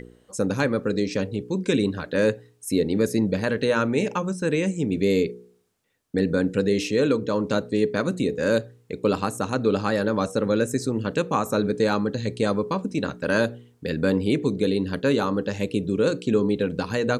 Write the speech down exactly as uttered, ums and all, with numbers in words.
සඳහා එම ප්‍රදේශයන්හි පුද්ගලයන් හට සිය නිවසින් බැහැරට යාමේ අවසරය හිමි වේ. මෙල්බර්න් ප්‍රදේශයේ ලොක්ඩවුන් තත්ත්වයේ පැවතියද එකොළහ සහ දොළහ යන වසරවල සිසුන් හට පාසල් වෙත යාමට හැකියාව පවතින අතර මෙල්බර්න්හි පුද්ගලයන් හට යාමට හැකි දුර කිලෝමීටර් දහය